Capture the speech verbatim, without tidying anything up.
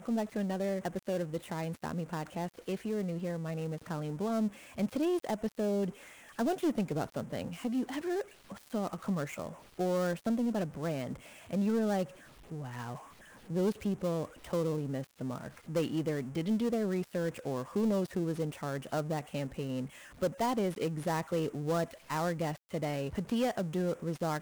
Welcome back to another episode of the Try and Stop Me podcast. If you're new here, my name is Colleen Blum, and today's episode, I want you to think about something. Have you ever saw a commercial or something about a brand, and you were like, wow, those people totally missed the mark. They either didn't do their research or who knows who was in charge of that campaign. But that is exactly what our guest today, Patia Abdul Razak,